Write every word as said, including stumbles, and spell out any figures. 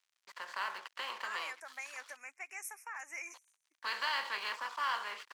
Sabe? Que tem também. Ah, eu também, eu também peguei essa fase aí. Pois é, peguei essa fase. Aí fica